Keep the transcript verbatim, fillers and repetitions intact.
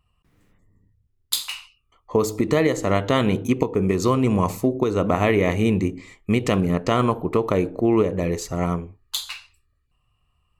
Hospitali ya saratani ipo pembezoni mwa fukwe za bahari ya Hindi, mita mia tano kutoka Ikulu ya Dar es Salaam.